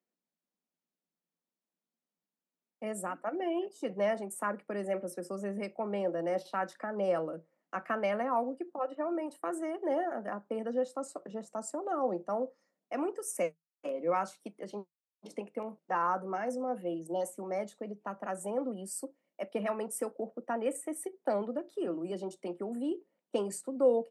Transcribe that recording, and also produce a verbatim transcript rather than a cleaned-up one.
Exatamente, né, a gente sabe que, por exemplo, as pessoas às vezes recomenda, né, chá de canela. A canela é algo que pode realmente fazer, né, a a perda gestacio gestacional, então é muito sério. Eu acho que a gente tem que ter um cuidado, mais uma vez, né, se o médico ele tá trazendo isso, é porque realmente seu corpo tá necessitando daquilo, e a gente tem que ouvir quem estudou,